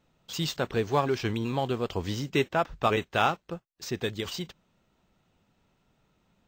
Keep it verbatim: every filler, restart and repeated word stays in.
six. À prévoir le cheminement de votre visite étape par étape, c'est-à-dire site